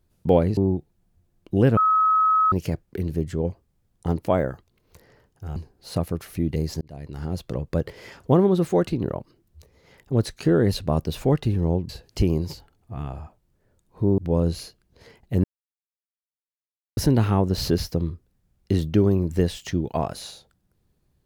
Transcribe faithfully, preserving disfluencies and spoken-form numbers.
boys who lit a handicapped individual on fire. Um, suffered for a few days and died in the hospital. But one of them was a fourteen-year-old. And what's curious about this fourteen-year-old teens uh, who was, and listen to how the system is doing this to us.